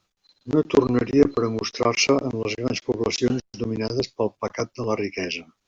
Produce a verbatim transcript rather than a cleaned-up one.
No tornaria per a mostrar-se en les grans poblacions dominades pel pecat de la riquesa.